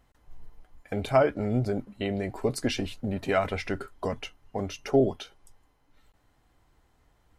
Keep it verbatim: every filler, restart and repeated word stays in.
Enthalten sind neben den Kurzgeschichten die Theaterstücke "Gott und Tod.